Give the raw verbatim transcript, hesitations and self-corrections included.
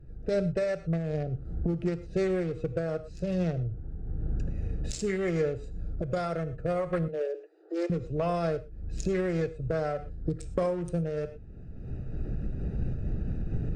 then that man will get serious about sin, serious about uncovering it in his life, serious about exposing it